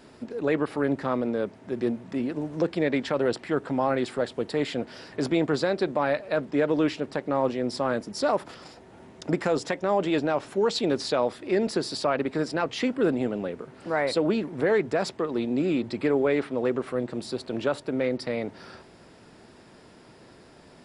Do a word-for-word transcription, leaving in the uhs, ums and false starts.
labor for income and the, the, the looking at each other as pure commodities for exploitation is being presented by ev the evolution of technology and science itself, because technology is now forcing itself into society because it's now cheaper than human labor. Right. So we very desperately need to get away from the labor for income system just to maintain